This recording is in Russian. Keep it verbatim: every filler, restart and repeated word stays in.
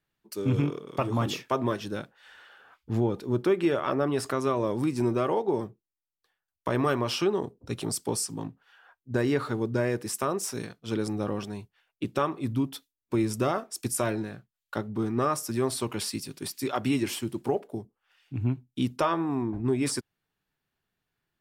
Угу, под матч. Под матч, да. Вот. В итоге она мне сказала, выйди на дорогу, поймай машину таким способом, доехай вот до этой станции железнодорожной, и там идут поезда специальные, как бы на стадион Сокер-Сити. То есть ты объедешь всю эту пробку, угу. и там, ну, если